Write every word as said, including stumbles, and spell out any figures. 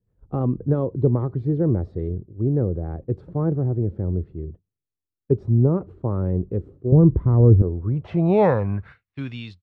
Um, now, democracies are messy. We know that. It's fine for having a family feud. It's not fine if foreign powers are reaching in through these